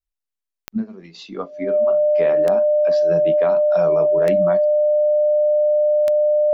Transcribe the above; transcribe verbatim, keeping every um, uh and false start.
Una tradició afirma que allà es dedicà a elaborar imatges de la Verge.